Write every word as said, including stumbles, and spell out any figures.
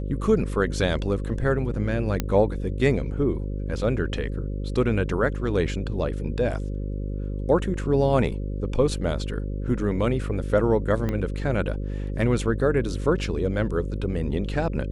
You couldn't, for example, have compared him with a man like Golgotha Gingham who, as Undertaker, stood in a direct relation to life and death. Or to Trelawney, the postmaster, who drew money from the federal government of Canada and was regarded as virtually a member of the Dominion cabinet.